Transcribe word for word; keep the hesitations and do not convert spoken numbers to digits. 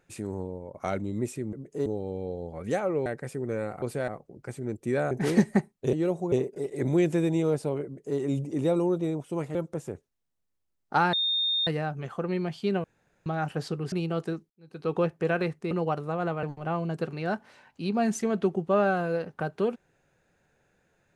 mismísimo- al mismísimo eh, diablo, casi una, o sea, casi una entidad. ¿Entiendes? Eh, yo lo jugué, eh, es muy entretenido eso. eh, El, el Diablo uno tiene su magia en P C. Ah, ya, mejor me imagino. Más resolución y no te, no te tocó esperar, este, uno guardaba la demoraba una eternidad y más encima te ocupaba catorce